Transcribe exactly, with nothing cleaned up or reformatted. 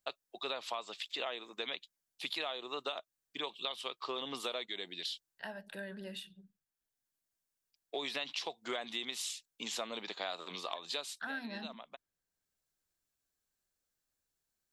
o kadar fazla fikir ayrılığı demek. Fikir ayrılığı da bir noktadan sonra klanımız zarar görebilir. Evet, görebilir. O yüzden çok güvendiğimiz insanları bir tek hayatımıza alacağız. Aynen. Yani ama ben